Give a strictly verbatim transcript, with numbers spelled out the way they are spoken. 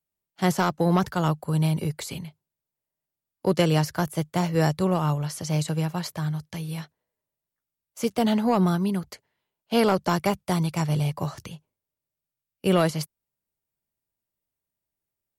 Hän saapuu matkalaukkuineen yksin. Utelias katse tähyää tuloaulassa seisovia vastaanottajia. Sitten hän huomaa minut, heilauttaa kättään ja kävelee kohti. Iloisesti